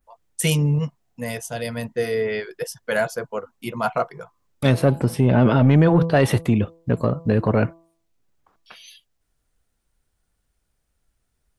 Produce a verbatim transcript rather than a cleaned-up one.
sin necesariamente desesperarse por ir más rápido. Exacto, sí. A, a mí me gusta ese estilo de, co- de correr.